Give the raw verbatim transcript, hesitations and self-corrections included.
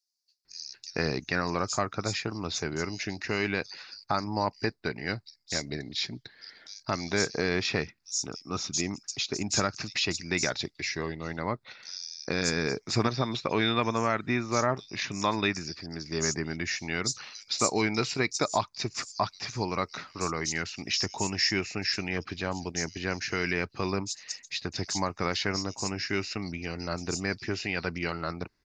Ee, genel olarak arkadaşlarımla seviyorum. Çünkü öyle hem muhabbet dönüyor yani benim için. Hem de e, şey n- nasıl diyeyim işte interaktif bir şekilde gerçekleşiyor oyun oynamak. Ee, sanırsam mesela oyunun da bana verdiği zarar şundan dolayı dizi film izleyemediğimi düşünüyorum. Mesela oyunda sürekli aktif aktif olarak rol oynuyorsun. İşte konuşuyorsun, şunu yapacağım, bunu yapacağım, şöyle yapalım. İşte takım arkadaşlarınla konuşuyorsun, bir yönlendirme yapıyorsun ya da bir yönlendirme